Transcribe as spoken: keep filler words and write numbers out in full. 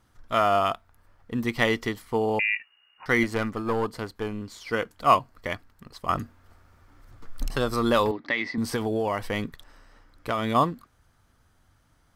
uh, indicated for treason. The Lords has been stripped. Oh, okay, that's fine. So there's a little Dacian civil war, I think, going on.